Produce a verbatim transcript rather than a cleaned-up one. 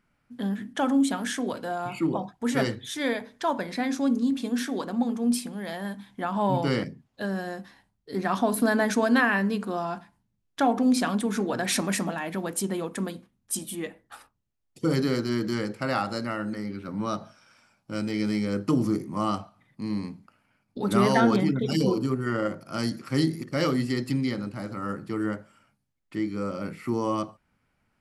嗯，赵忠祥是我的，哦，是我，不是，对，是赵本山说倪萍是我的梦中情人，然后，嗯对，呃，然后宋丹丹说那那个赵忠祥就是我的什么什么来着？我记得有这么几句。对对对对，他俩在那儿那个什么，呃，那个那个斗嘴嘛，嗯。我觉然后得当年我记得还有这部，就是呃，还还有一些经典的台词儿，就是这个说。